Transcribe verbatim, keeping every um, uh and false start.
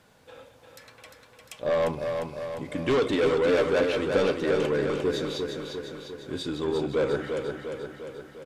Um, um, you can do it the other way. I've actually done it the other way, but this is this is a little better.